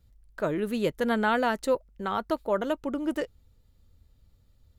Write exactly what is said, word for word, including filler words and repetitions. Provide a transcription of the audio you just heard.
கழுவி எத்தன நாள் ஆச்சோ, நாத்தம் குடல புடுங்குது.